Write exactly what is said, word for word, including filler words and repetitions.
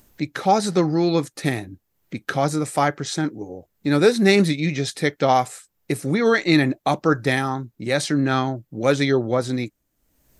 because of the rule of ten, because of the five percent rule, you know, those names that you just ticked off, if we were in an up or down, yes or no, was he or wasn't he,